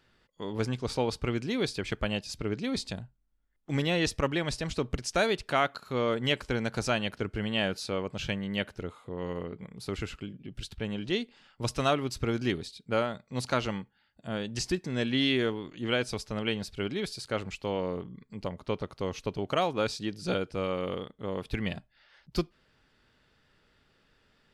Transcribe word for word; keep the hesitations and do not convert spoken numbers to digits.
возникло слово «справедливость», вообще понятие справедливости, у меня есть проблема с тем, чтобы представить, как некоторые наказания, которые применяются в отношении некоторых совершивших преступления людей, восстанавливают справедливость. Да? Ну, скажем, действительно ли является восстановлением справедливости, скажем, что ну, там кто-то, кто что-то украл, да, сидит за это в тюрьме. Тут